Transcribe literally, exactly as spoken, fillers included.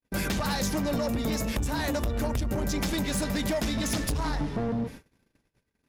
Bias from the lobbyists, tired of a culture pointing fingers at the obvious. I'm tired.